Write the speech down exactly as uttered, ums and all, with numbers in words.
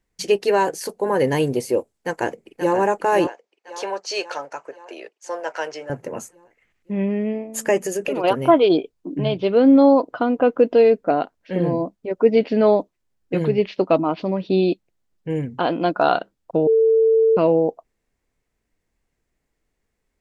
刺激はそこまでないんですよ。なんか柔らかい気持ちいい感覚っていう、そんな感じになってます。うーん。使い続けるとね。でもやっぱりね、うん、自分の感覚というか、その翌日の、うん、翌日とか、まあその日、うん、あ、なんか、こう、顔